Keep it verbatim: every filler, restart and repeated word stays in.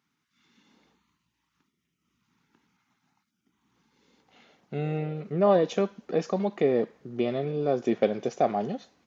Mm, no, de hecho es como que vienen los diferentes tamaños.